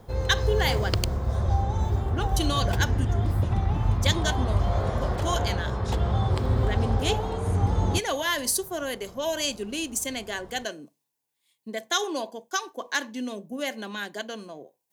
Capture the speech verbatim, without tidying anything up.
Abdoulaye Wade lobtinoɗo Abdou Diouf jangatno ko ena Lamine Gueye ina wawi suforoyde hoorejo leydi Sénégal gadanno nde tawno ko kanko ardino gouvernement gadannowo